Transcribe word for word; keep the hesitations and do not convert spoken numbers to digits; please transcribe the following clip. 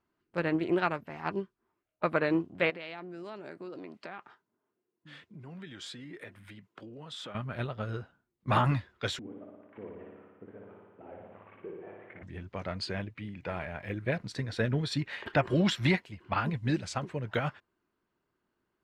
hvordan vi indretter verden, og hvordan, hvad det er, jeg møder, når jeg går ud af min dør. Nogen vil jo sige, at vi bruger sørme allerede mange ressourcer. Vi hjælper, der er en særlig bil, der er alverdens ting at sige. Nogen vil sige, der bruges virkelig mange midler, samfundet gør.